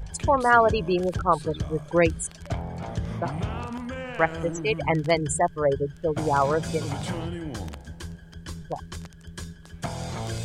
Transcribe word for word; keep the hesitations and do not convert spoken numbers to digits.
formality being accomplished with great success. Breakfasted and then separated till the hour of dinner.